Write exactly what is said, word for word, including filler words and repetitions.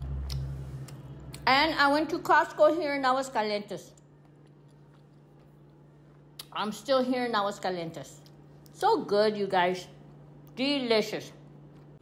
And I went to Costco here in Aguascalientes. I'm still here in Aguascalientes. So good, you guys. Delicious.